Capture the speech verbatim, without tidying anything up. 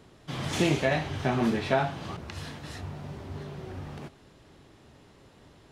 Sim, quer? Então vamos deixar?